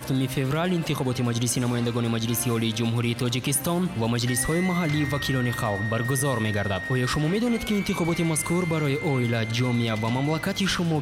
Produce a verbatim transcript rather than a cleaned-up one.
هفتم فوریه انتخابات مجلس نمایندگان مجلس عالی جمهوری تاجیکستان و مجلس‌های محلی وکیلان خلق برگزار می‌گردد. آیا شما می‌دانید که انتخابات مذکور برای عائله، جامعه و مملکت شما